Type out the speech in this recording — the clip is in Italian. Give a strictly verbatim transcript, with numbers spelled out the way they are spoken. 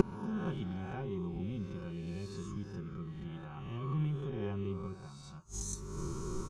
i dettagli e i documenti tra le diverse suite di proprietà è argomento di grande importanza.